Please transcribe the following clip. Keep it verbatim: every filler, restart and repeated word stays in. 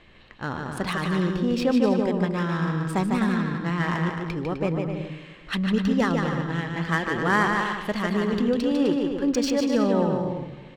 สถานีที่เชื่อมโยงกันมานานแสนนานนะคะอันนี้ถือว่าเป็นพันธมิตรที่ยาวนานมากนะคะหรือว่าสถานีวิทยุที่เพิ่งจะเชื่อมโยง